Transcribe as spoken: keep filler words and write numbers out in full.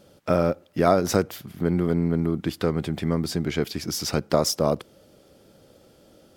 Äh, ja, ist halt, wenn du, wenn, wenn du dich da mit dem Thema ein bisschen beschäftigst, ist es halt das Datum.